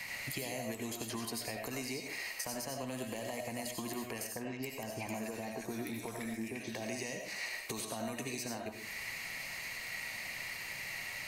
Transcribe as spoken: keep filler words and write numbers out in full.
किया है वे लोग उसको जरूर सब्सक्राइब कर लीजिए। साथ ही साथ बोलो जो बेल आइकन है इसको भी जरूर प्रेस कर लीजिए ताकि हमारे द्वारा यहाँ पे कोई भी इंपॉर्टेंट वीडियो डाली जाए तो उसका नोटिफिकेशन आके